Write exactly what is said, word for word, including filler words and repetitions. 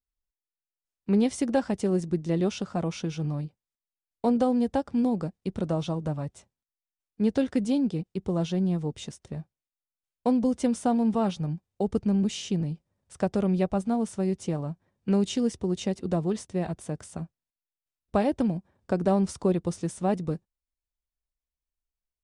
Мне всегда хотелось быть для Леши хорошей женой. Он дал мне так много и продолжал давать. Не только деньги и положение в обществе. Он был тем самым важным, опытным мужчиной, с которым я познала свое тело, научилась получать удовольствие от секса. Поэтому, когда он вскоре после свадьбы